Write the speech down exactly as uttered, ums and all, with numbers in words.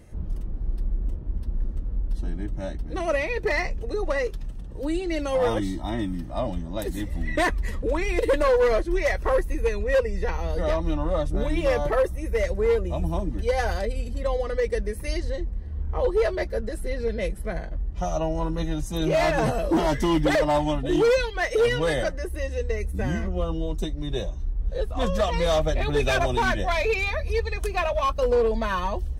Say they packed, man. No, they ain't packed. We'll wait. We ain't in no rush. I, even, I ain't even, I don't even like their food. We ain't in no rush. We at Percy's and Willie's, y'all. Girl, I'm in a rush, man. We at Percy's at Willie's. I'm hungry. Yeah, he, he don't want to make a decision. Oh, he'll make a decision next time. I don't want to make a decision. Yeah. I, I told you what I wanted to eat. He'll, make, he'll make a decision next time. You the one won't take me there. It's Just okay. drop me off at the and place I want to eat at. Right here, even if we got to walk a little mile.